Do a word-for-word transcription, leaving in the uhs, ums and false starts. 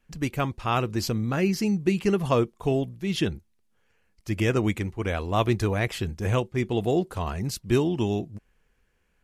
to become part of this amazing beacon of hope called Vision. Together we can put our love into action to help people of all kinds build or